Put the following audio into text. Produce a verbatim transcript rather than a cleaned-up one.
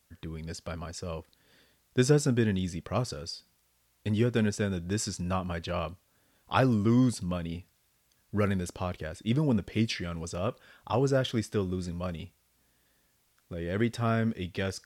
doing this by myself. This hasn't been an easy process. And you have to understand that this is not my job. I lose money running this podcast. Even when the Patreon was up, I was actually still losing money. Like every time a guest